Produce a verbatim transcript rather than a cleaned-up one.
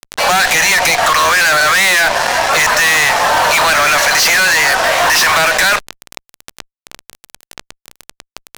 más quería que Cordobera la vea, este, y bueno, la felicidad de desembarcar